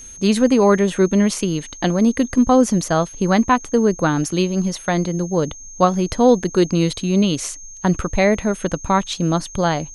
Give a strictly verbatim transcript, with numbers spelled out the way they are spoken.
These were the orders Reuben received, and when he could compose himself, he went back to the wigwams, leaving his friend in the wood, while he told the good news to Eunice, and prepared her for the part she must play.